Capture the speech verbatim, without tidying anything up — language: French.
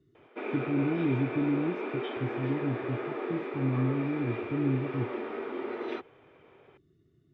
Cependant, les économistes considèrent le profit plus comme un moyen de promouvoir le prix.